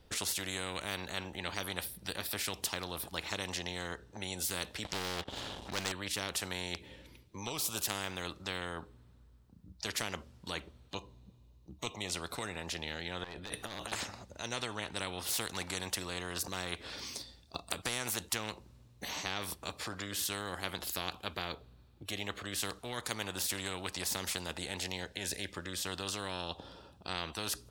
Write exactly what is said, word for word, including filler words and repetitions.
Studio, and and you know, having a, the official title of like head engineer means that people, when they reach out to me, most of the time they're they're they're trying to like book book me as a recording engineer. You know, they, they, uh, another rant that I will certainly get into later is my uh, bands that don't have a producer or haven't thought about getting a producer or come into the studio with the assumption that the engineer is a producer. Those are all um, those